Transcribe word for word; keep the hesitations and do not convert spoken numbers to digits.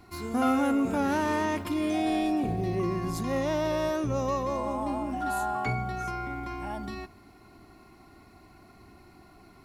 Unpacking his hellos.